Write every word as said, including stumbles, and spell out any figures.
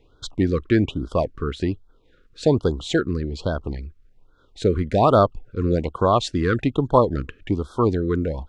must be looked into, thought Percy. Something certainly was happening. So he got up and went across the empty compartment to the further window.